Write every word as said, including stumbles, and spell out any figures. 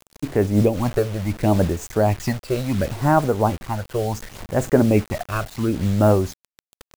because you don't want them to become a distraction to you, but have the right kind of tools. That's going to make the absolute most